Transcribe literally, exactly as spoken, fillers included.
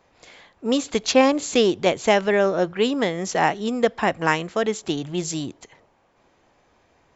Mister Chan said that several agreements are in the pipeline for the state visit